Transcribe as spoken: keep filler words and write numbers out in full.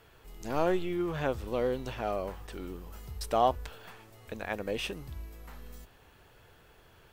Now you have learned how to stop an animation.